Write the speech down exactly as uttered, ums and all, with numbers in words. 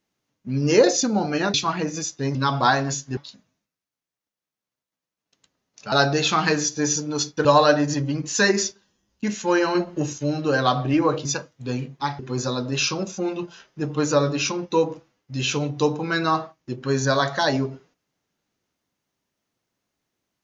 Nesse momento, deixa uma resistência na Binance daqui. Ela deixa uma resistência nos três dólares e vinte e seis, que foi onde o fundo, ela abriu aqui, bem, aqui, depois ela deixou um fundo, depois ela deixou um topo, deixou um topo menor, depois ela caiu.